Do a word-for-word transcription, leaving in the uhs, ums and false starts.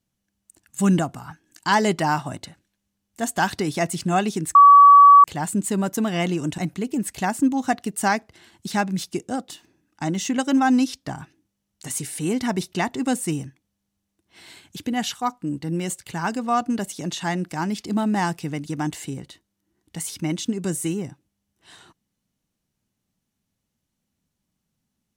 Wunderbar. Alle da heute. Das dachte ich, als ich neulich ins Klassenzimmer zum Rallye und ein Blick ins Klassenbuch hat gezeigt, ich habe mich geirrt. Eine Schülerin war nicht da. Dass sie fehlt, habe ich glatt übersehen. Ich bin erschrocken, denn mir ist klar geworden, dass ich anscheinend gar nicht immer merke, wenn jemand fehlt. Dass ich Menschen übersehe.